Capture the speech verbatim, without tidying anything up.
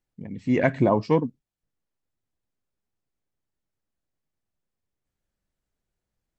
يعني في اكل او شرب.